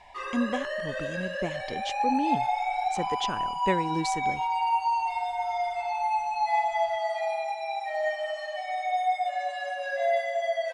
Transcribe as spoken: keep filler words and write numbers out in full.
and that will be an advantage for me," said the child very lucidly.